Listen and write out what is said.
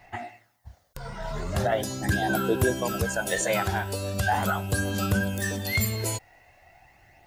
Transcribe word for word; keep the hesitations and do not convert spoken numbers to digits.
Đây, căn nhà nằm phía trước có một cái sân để xe ha, đá rộng.